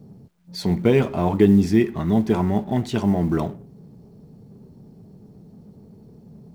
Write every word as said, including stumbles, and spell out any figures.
Son père a organisé un enterrement entièrement blanc.